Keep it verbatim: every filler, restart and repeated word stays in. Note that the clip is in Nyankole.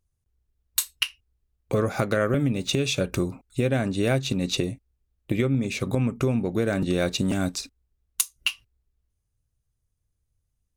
Oruhagara rw'eminekye eshatu y'erangi ya kinekye ruri omu maisho g'omutumba gw'erangi ya kinyaatsi.